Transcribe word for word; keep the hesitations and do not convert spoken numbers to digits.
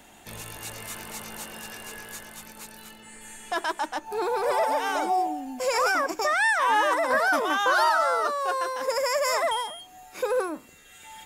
Papá!